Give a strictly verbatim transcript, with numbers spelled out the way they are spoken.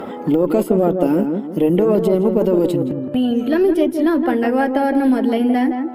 లోకాసు వార్త రెండవ అధ్యాయము పదవ వచనం. మీ ఇంట్లో మీ చర్చిలో పండగ వాతావరణం మొదలైందా?